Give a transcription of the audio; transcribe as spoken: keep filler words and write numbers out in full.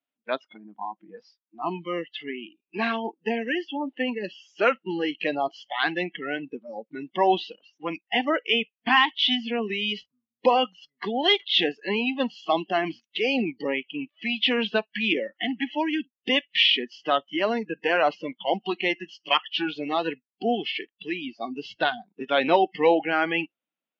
That's kind of obvious. Number three. Now, there is one thing I certainly cannot stand in current development process. Whenever a patch is released, bugs, glitches, and even sometimes game-breaking features appear. And before you dipshits start yelling that there are some complicated structures and other bullshit, please understand that I know programming